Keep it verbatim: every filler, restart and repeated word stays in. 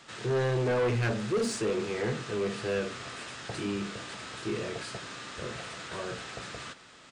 And then now we have this thing here, and we have d dx of r